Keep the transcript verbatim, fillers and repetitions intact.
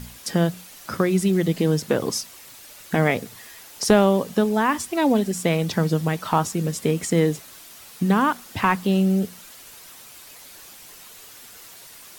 to crazy, ridiculous bills. All right. So the last thing I wanted to say in terms of my costly mistakes is not packing